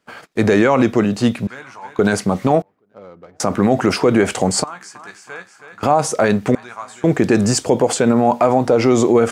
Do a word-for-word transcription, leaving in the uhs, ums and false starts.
Et d'ailleurs, les politiques belges reconnaissent maintenant euh, bah, simplement que le choix du F trente-cinq s'était fait grâce à une pondération qui était disproportionnellement avantageuse au F